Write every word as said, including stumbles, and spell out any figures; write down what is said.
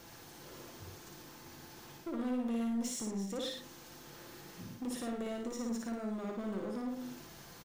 Umarım beğenmişsinizdir. Lütfen beğendiyseniz kanalıma abone olun.